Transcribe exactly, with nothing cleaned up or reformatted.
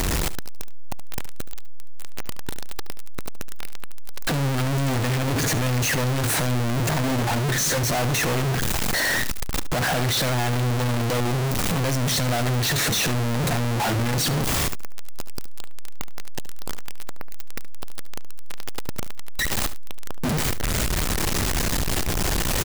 كمان شوية فنتعامل مع البرستان صعب شوية، وحاجة اشتغل عليه من الدولة، لازم اشتغل عليه نشوف الشغل ونتعامل مع الناس.